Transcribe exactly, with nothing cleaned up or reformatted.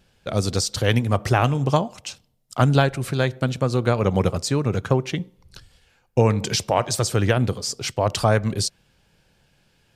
Also das Training immer Planung braucht, Anleitung vielleicht manchmal sogar oder Moderation oder Coaching. Und Sport ist was völlig anderes. Sport treiben ist